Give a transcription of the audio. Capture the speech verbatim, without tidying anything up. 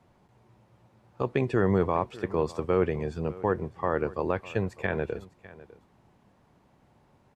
Helping to remove obstacles to voting is an important part of Elections Canada.